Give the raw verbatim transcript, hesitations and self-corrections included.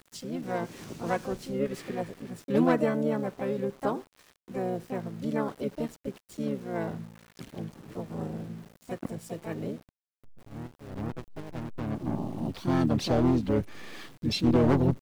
On va continuer parce que la, le mois dernier, on n'a pas eu le temps de faire bilan et perspective pour cette, cette année. En train dans le service de, d'essayer de regrouper